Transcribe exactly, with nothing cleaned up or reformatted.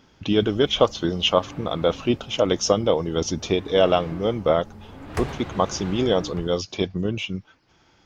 Er studierte Wirtschaftswissenschaften an der Friedrich-Alexander-Universität Erlangen-Nürnberg, Ludwig-Maximilians-Universität München